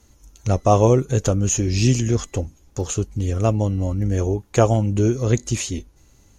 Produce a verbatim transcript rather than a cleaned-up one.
La parole est à Monsieur Gilles Lurton, pour soutenir l'amendement numéro quarante-deux rectifié.